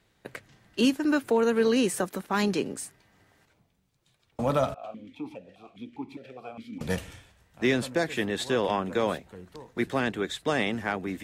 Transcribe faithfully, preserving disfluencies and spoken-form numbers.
even before the release of the findings. The inspection is still ongoing. We plan to explain how we view